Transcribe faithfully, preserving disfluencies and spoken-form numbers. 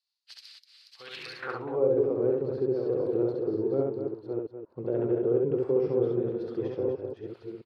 Hannover, der Verwaltungssitz der Oblast Kaluga und eine bedeutende Forschungs- und Industriestadt.